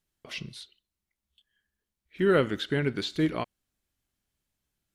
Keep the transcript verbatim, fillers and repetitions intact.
options. Here I've expanded the state options